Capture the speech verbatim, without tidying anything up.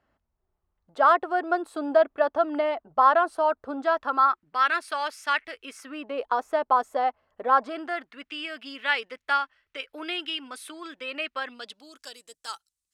जाटवर्मन सुंदर प्रथम ने बारां सौ ठुं'जा थमां बारां सौ सट्ठ ईस्वी दे आस्सै पास्सै राजेन्द्र द्वितीय गी र्‌हाई दित्ता ते उ'नें गी मसूल देने पर मजबूर करी दित्ता।